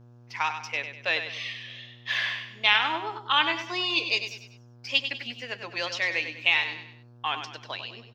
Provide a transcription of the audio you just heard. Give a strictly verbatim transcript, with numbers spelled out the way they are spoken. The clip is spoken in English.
top tip. But now, honestly, it's take the pieces of the wheelchair that you can onto the plane.